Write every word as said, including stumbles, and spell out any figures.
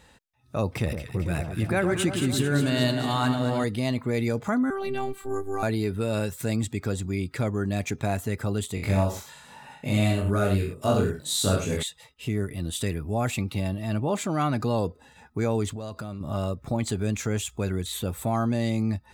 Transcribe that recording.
Okay, we're back. You've got Richard Q. Zimmerman on Organic Radio, primarily known for a variety of uh, things because we cover naturopathic, holistic health, and a variety of other subjects here in the state of Washington and also around the globe. We always welcome uh, points of interest, whether it's uh, farming,